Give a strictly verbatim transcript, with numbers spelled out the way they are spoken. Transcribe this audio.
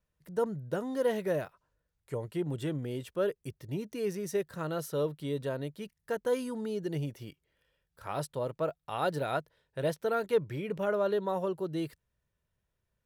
एकदम दंग रह गया क्योंकि मुझे मेज पर इतनी तेज़ी से खाना सर्व किए जाने की कतई उम्मीद नहीं थी, खास तौर पर आज रात रेस्तरां के भीड़ भाड़ वाले माहौल को देख।